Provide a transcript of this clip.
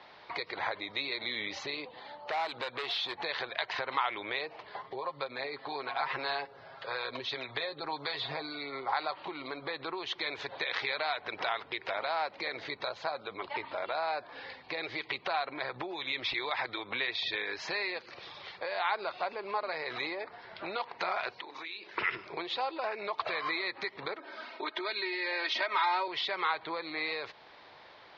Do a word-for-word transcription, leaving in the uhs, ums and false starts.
السكك الحديدية اليو سي طالبة باش تاخذ أكثر معلومات، وربما يكون احنا مش نبادروا باش على كل ما نبادروش. كان في التأخيرات نتاع القطارات، كان في تصادم القطارات، كان في قطار مهبول يمشي وحده بلاش سايق. على الأقل المرة هذه نقطة تضيء، وإن شاء الله النقطة هذه تكبر وتولي شمعة، والشمعة تولي